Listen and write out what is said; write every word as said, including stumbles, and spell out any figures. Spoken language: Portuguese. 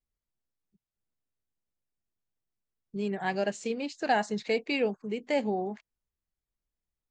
Menino, agora se misturassem de caipirão de terror,